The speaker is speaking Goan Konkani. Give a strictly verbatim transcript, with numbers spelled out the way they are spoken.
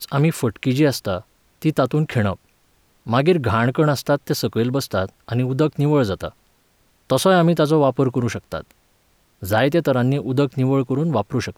आमी फटकी जी आसता, ती तातूंत खिणप. मागीर घाण कण आसतात ते सकयल बसतात आनी उदक निवळ जाता. तसोय आमी ताचो वापर करूं शकतात. जायत्या तरांनी उदक निवळ करून वापरूं शकतात.